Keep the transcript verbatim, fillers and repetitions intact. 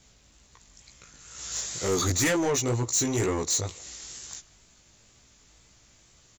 где можно вакцинироваться